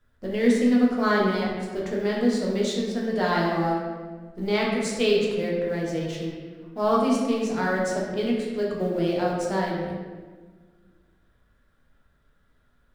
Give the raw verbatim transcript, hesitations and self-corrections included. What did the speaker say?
the nursing of a climax, the tremendous omissions in the dialogue, the knack of stage characterization, all these things are in some inexplicable way outside me.